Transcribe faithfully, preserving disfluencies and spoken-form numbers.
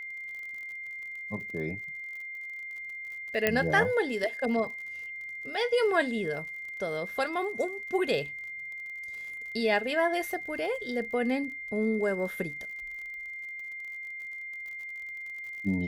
Ok, Pero no tan ya. molido, es como medio molido todo. Forma un, un puré. Y arriba de ese puré le ponen un huevo frito.